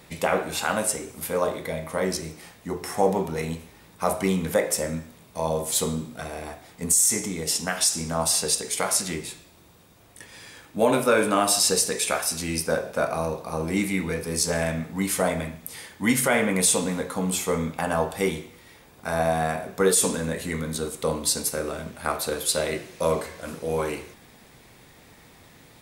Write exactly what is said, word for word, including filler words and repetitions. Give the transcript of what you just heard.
you doubt your sanity and feel like you're going crazy, you'll probably have been the victim of some uh, insidious, nasty, narcissistic strategies. One of those narcissistic strategies that, that I'll, I'll leave you with is um, reframing. Reframing is something that comes from N L P, uh, but it's something that humans have done since they learned how to say ugh and oi.